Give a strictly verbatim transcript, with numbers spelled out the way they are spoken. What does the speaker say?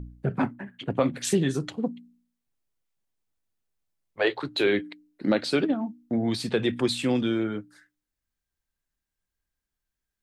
T'as pas, t'as pas maxé les autres trous? Bah écoute, euh, maxe-les, hein. Ou si t'as des potions de.